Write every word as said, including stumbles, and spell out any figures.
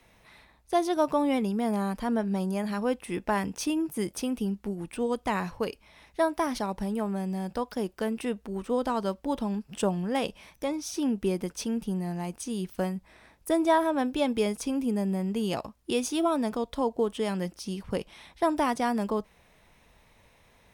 在这个公园里面啊，他们每年还会举办亲子蜻蜓捕捉大会，让大小朋友们呢都可以根据捕捉到的不同种类跟性别的蜻蜓呢来计分，增加他们辨别蜻蜓的能力哦。也希望能够透过这样的机会，让大家能够